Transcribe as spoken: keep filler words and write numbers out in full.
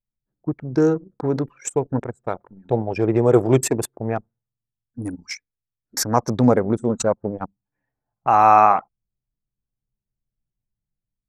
които да поведат обществото на представа промяна. То може ли да има революция без промяна? Не може. Самата дума революция означава промяна. А